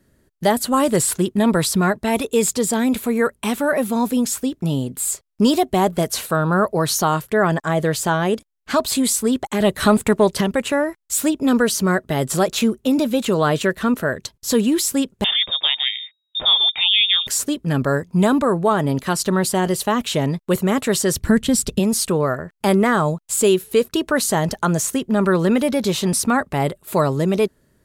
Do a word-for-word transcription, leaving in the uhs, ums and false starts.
That's why the Sleep Number Smart Bed is designed for your ever-evolving sleep needs. Need a bed that's firmer or softer on either side? Helps you sleep at a comfortable temperature? Sleep Number Smart Beds let you individualize your comfort, so you sleep better. Sleep Number, number one in customer satisfaction with mattresses purchased in-store. And now, save fifty percent on the Sleep Number Limited Edition Smart Bed for a limited